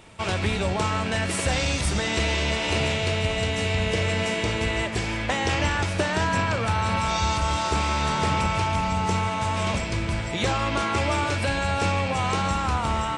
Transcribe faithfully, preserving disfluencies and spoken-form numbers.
Wanna be the one that saves me. And after all, you're my wonderwall.